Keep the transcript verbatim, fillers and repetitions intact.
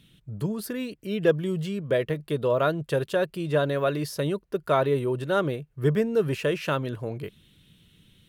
दूसरी ईडब्ल्यूजी बैठक के दौरान चर्चा की जाने वाली संयुक्त कार्य योजना में विभिन्न विषय शामिल होंगे।